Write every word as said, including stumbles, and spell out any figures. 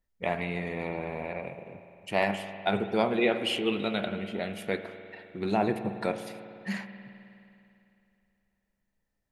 يعني آه، مش عارف انا كنت بعمل ايه في الشغل اللي انا انا مش يعني مش فاكر. بالله عليك فكرت.